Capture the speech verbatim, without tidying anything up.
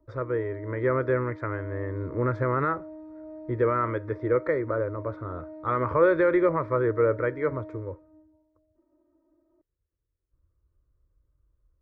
Vas a pedir, me quiero meter en un examen en una semana y te van a decir, ok, vale, no pasa nada. A lo mejor de teórico es más fácil, pero de práctico es más chungo.